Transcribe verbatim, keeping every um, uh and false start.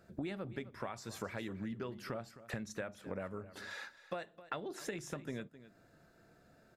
We have a big process for how you rebuild trust, ten steps, whatever. But I will say something that